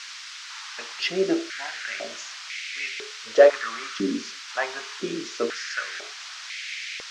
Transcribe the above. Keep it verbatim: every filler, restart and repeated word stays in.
A chain of mountains with jagged ridges like the teeth of soul.